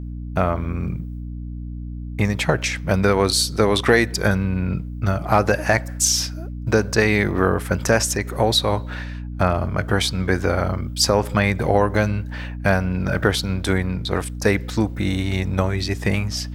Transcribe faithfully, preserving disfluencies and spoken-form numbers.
um, in the church, and that was that was great. And uh, other acts that day were fantastic also. Um, a person with a self-made organ and a person doing sort of tape loopy, noisy things.